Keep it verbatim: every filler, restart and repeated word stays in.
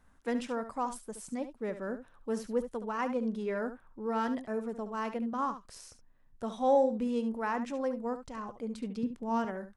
venture across the Snake River was with the wagon gear run over the wagon box, the whole being gradually worked out into deep water.